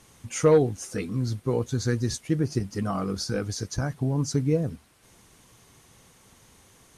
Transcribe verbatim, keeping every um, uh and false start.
Troll Things brought us a distributed denial of service attack once again.